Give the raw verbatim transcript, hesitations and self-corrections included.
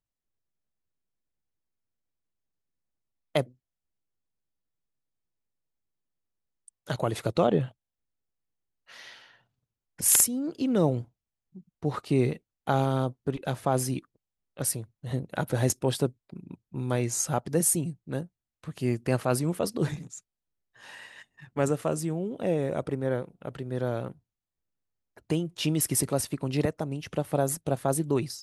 É a qualificatória? Sim e não, porque a, pri- a fase, assim, a resposta mais rápida é sim, né? Porque tem a fase um e a fase dois. Mas a fase um é a primeira, a primeira. Tem times que se classificam diretamente para fase, para fase dois.